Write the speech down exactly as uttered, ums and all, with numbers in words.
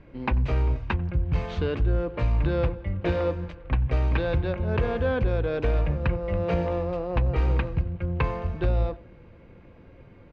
Sedep dep dep da da da da da da da.